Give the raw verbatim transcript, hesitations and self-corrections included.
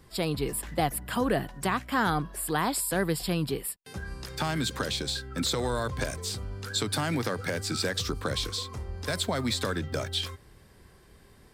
changes. That's coda.com slash service changes. Time is precious, and so are our pets. So time with our pets is extra precious. That's why we started Dutch.